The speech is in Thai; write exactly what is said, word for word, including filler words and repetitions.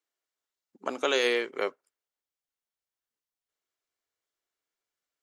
มันก็เลยแบบ